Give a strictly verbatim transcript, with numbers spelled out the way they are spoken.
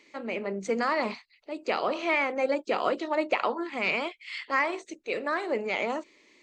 Mẹ mình sẽ nói là lấy chổi ha, đây lấy chổi chứ không phải lấy chậu nữa hả? Đấy, kiểu nói mình vậy á.